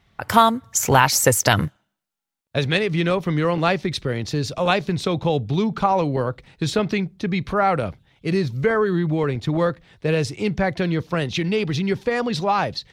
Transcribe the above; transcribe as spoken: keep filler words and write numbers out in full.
dot com slash system. As many of you know from your own life experiences, a life in so-called blue-collar work is something to be proud of. It is very rewarding to work that has impact on your friends, your neighbors, and your family's lives.